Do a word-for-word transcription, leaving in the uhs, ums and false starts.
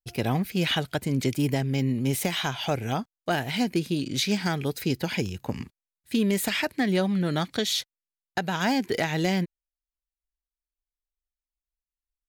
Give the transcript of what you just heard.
الكرام في حلقة جديدة من مساحة حرة، وهذه جيهان لطفي تحييكم. في مساحتنا اليوم نناقش أبعاد إعلان